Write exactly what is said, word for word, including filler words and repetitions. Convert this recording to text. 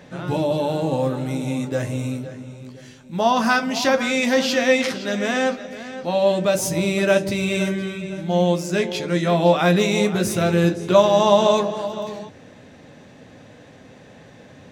بار میدهیم. ما هم شبیه شیخ نمر با بصیرتیم، ما ذکر یا علی به سر دار